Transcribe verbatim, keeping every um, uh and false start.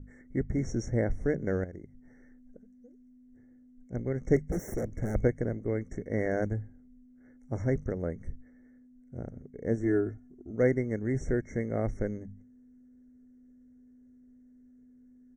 your piece is half written already. I'm going to take this subtopic and I'm going to add a hyperlink. Uh, as you're writing and researching, often